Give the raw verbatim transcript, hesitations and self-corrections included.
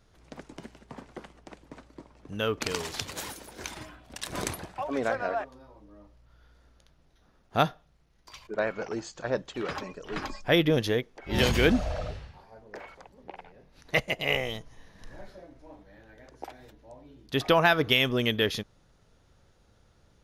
No kills. I mean, I had. Huh? Did I have at least? I had two, I think, at least. How you doing, Jake? You doing good? Just don't have a gambling addiction.